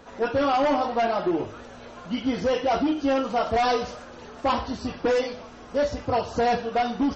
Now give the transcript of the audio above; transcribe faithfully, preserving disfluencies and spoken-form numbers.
Eu tenho a honra, governador, de dizer que há vinte anos atrás participei desse processo da indústria